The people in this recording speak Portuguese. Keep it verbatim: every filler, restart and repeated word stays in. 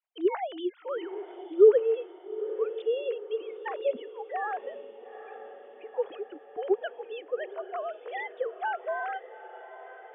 E aí foi um zoe, porque ele saía de lugar. Ficou muito puta comigo, começou a falar assim, ah, que eu tava...